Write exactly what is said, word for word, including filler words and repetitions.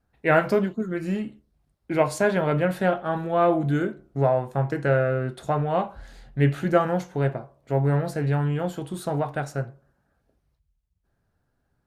Et en même temps, du coup, je me dis, genre ça, j'aimerais bien le faire un mois ou deux, voire enfin peut-être euh, trois mois, mais plus d'un an, je pourrais pas. Genre au bout d'un moment, ça devient ennuyant, surtout sans voir personne.